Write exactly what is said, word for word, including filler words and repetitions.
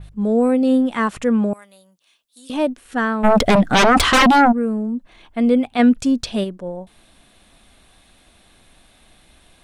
Morning after morning, he had found an untidy room and an empty table.